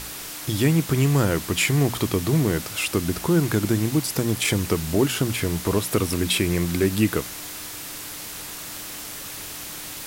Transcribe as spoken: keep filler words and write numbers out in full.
Я не понимаю, почему кто-то думает, что биткоин когда-нибудь станет чем-то большим, чем просто развлечением для гиков.